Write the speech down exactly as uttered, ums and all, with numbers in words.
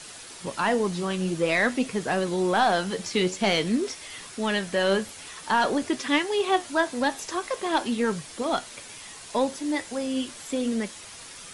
Well, I will join you there because I would love to attend one of those. Uh, with the time we have left, let's talk about your book, Ultimately Seeing the